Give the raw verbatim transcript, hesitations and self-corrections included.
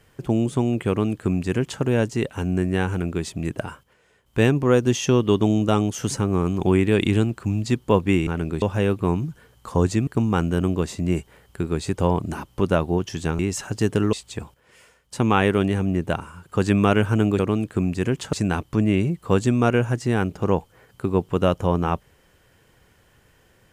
동성결혼 금지를 철회하지 않느냐 하는 것입니다. 벤 브래드쇼 노동당 수상은 오히려 이런 금지법이 하는 것이 하여금 거짓금 만드는 것이니 그것이 더 나쁘다고 주장이 사제들로시죠. 참 아이러니합니다. 거짓말을 하는 것 결혼 금지를 처치 나쁘니 거짓말을 하지 않도록 그것보다 더 나